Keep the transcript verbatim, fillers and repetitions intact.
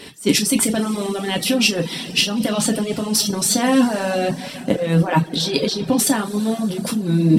C'est, je sais que c'est pas dans, mon, dans ma nature, je, j'ai envie d'avoir cette indépendance financière. Euh, euh, voilà, j'ai, j'ai pensé à un moment du coup me,